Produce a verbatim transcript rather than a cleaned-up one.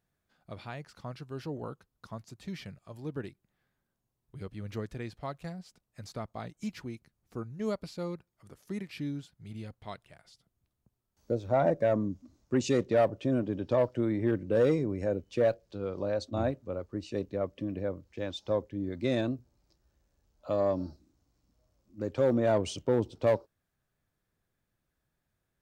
of Hayek's controversial work, Constitution of Liberty. We hope you enjoyed today's podcast and stop by each week for a new episode of the Free to Choose Media Podcast. Professor Hayek, I appreciate the opportunity to talk to you here today. We had a chat uh, last night, but I appreciate the opportunity to have a chance to talk to you again. Um, they told me I was supposed to talk